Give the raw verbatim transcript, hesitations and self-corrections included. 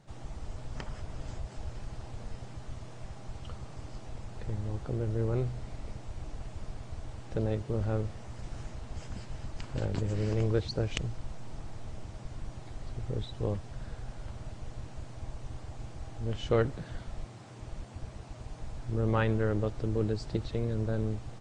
Okay, welcome everyone. Tonight we'll have uh, be having an English session. So first we'll have a short reminder about the Buddha's teaching, and then